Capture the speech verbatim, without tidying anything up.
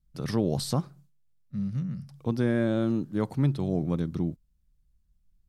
rosa. Mm-hmm. Och det, jag kommer inte ihåg vad det beror.